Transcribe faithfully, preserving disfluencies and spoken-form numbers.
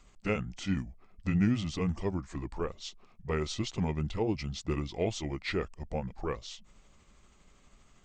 Then, too, the news is uncovered for the press by a system of intelligence that is also a check upon the press.